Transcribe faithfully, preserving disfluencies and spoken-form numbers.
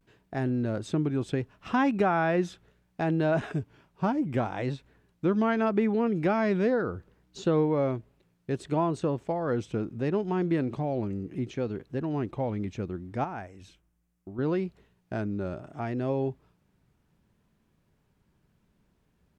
and uh, somebody will say, "Hi, guys," and uh, "Hi, guys." There might not be one guy there. So uh, it's gone so far as to they don't mind being calling each other. They don't mind calling each other guys, really. And uh, I know